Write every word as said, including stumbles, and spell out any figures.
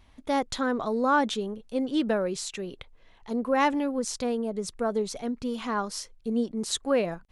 at that time a lodging in Ebury Street, and Gravener was staying at his brother's empty house in Eaton Square.